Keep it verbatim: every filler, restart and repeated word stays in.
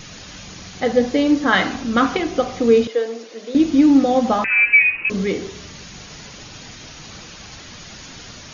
At the same time, market fluctuations leave you more vulnerable to risk.